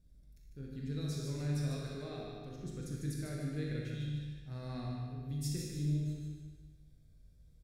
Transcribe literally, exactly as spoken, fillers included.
Tím, že ta sezóna je celá taková trošku specifická, tím, že je kratší a víc těch týmů